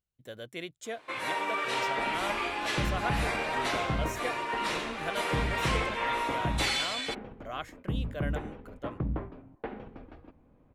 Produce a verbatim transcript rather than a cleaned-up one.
तदतिरिच्य वित्तकोशानां अयसः अनुदानस्य इन्धनतेलस्य इत्यादीनां राष्ट्रीकरणं कृतम्।